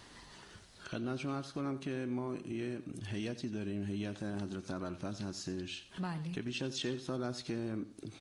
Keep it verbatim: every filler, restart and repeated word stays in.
خدمت شما عرض کنم که ما یه هیئتی داریم، هیئت حضرت ابوالفضل هستش. بله. که بیش از چهل سال است که